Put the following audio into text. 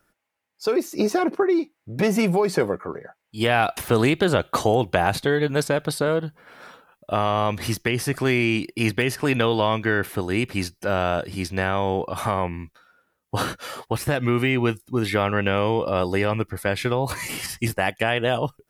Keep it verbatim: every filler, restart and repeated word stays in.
So he's he's had a pretty busy voiceover career. Yeah, Philippe is a cold bastard in this episode. Um, he's basically he's basically no longer Philippe. He's uh he's now um what's that movie with, with Jean Reno, uh, Leon the Professional? he's, he's that guy now.